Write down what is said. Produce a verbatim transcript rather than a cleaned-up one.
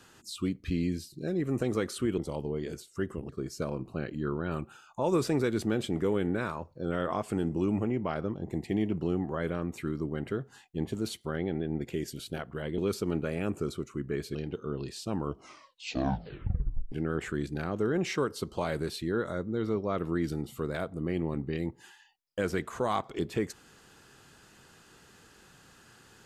sweet peas, and even things like sweetles all the way as frequently sell and plant year round. All those things I just mentioned go in now and are often in bloom when you buy them and continue to bloom right on through the winter into the spring. And in the case of snapdragon, alyssum and dianthus, which we basically into early summer. So the nurseries now, they're in short supply this year. Uh, there's a lot of reasons for that. The main one being, as a crop, it takes